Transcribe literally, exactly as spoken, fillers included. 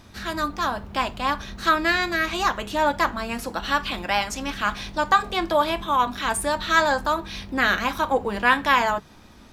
ค่ะน้องเก่าไก่แก้วคราวหน้านะถ้าอยากไปเที่ยวแล้วกลับมายังสุขภาพแข็งแรงใช่ไหมคะเราต้องเตรียมตัวให้พร้อมค่ะเสื้อผ้าเราต้องหนาให้ความอบอุ่นร่างกายเรา